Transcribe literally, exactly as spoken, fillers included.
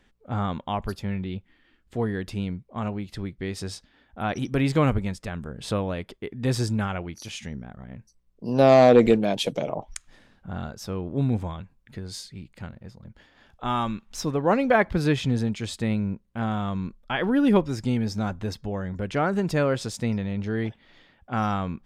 um, opportunity for your team on a week to week basis. Uh, he, but he's going up against Denver, so like it, this is not a week to stream Matt Ryan. Not a good matchup at all. Uh, so we'll move on because he kind of is lame. Um, so the running back position is interesting. Um, I really hope this game is not this boring, but Jonathan Taylor sustained an injury. Um,